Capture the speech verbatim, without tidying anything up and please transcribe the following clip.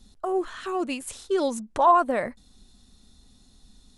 Oh, how these heels bother!